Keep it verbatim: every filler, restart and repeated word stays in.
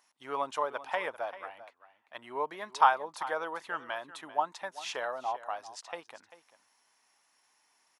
You will enjoy the pay of that rank, and you will be entitled, together with your men, to one-tenth share in all prizes taken.